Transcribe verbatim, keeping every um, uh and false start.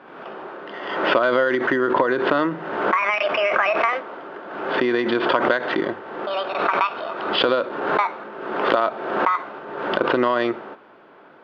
So I've already pre-recorded some. I've already pre-recorded some. See, they just talk back to you. See, they just talk back to you. Shut up. Shut up. Stop. Stop. That's annoying.